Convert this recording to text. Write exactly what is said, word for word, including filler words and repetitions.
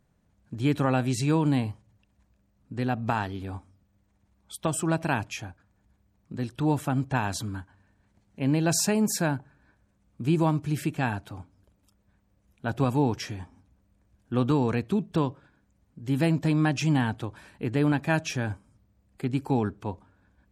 Dietro alla visione dell'abbaglio sto sulla traccia del tuo fantasma e nell'assenza vivo amplificato. La tua voce, l'odore, tutto diventa immaginato ed è una caccia che di colpo